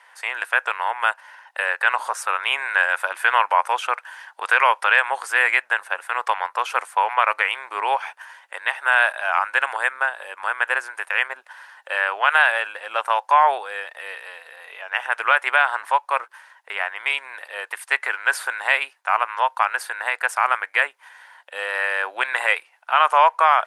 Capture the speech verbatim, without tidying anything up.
السنين اللي فاتوا ان هم كانوا خسرانين في ألفين وأربعتاشر وطلعوا بطريقه مخزيه جدا في ألفين وتمنتاشر، فهم راجعين بروح ان احنا عندنا مهمه المهمه دي لازم تتعمل. وانا اللي اتوقعه يعني احنا دلوقتي بقى هنفكر يعني مين تفتكر النصف النهائي، تعال نتوقع النصف النهائي كاس عالم الجاي والنهائي. انا اتوقع